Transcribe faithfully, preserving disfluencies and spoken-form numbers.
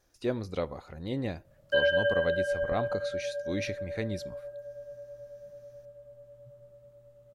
Система здравоохранения должно проводиться в рамках существующих механизмов.